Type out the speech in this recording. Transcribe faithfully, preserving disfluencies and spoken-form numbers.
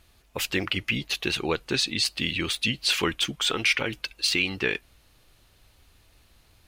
Auf dem Gebiet des Ortes ist die Justizvollzugsanstalt Sehnde.